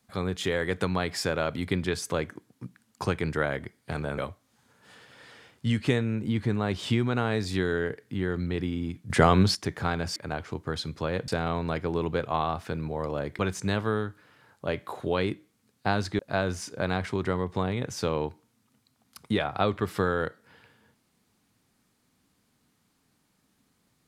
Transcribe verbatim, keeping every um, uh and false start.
on the chair, get the mic set up. You can just like click and drag and then go. You can you can like humanize your your MIDI drums to kind of an actual person play it, sound like a little bit off and more like, but it's never like quite as good as an actual drummer playing it. So yeah, I would prefer